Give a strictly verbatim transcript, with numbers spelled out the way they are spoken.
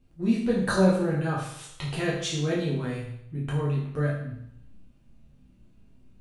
"We've been clever enough to catch you anyway," retorted Breton.